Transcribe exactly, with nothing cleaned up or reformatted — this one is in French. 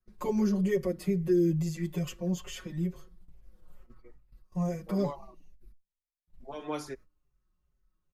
Comme aujourd'hui, à partir de dix-huit heures, je pense que je serai libre. Ouais, toi? Moi, moi, moi, c'est